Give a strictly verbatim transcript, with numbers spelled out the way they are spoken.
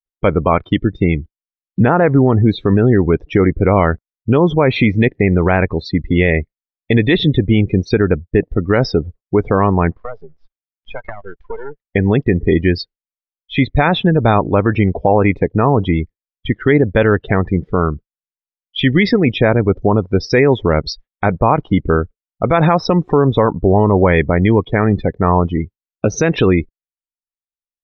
by the BotKeeper team. Not everyone who's familiar with Jodi Padar knows why she's nicknamed the Radical C P A. In addition to being considered a bit progressive with her online presence, check out her Twitter and LinkedIn pages. She's passionate about leveraging quality technology to create a better accounting firm. She recently chatted with one of the sales reps at BotKeeper about how some firms aren't blown away by new accounting technology. Essentially,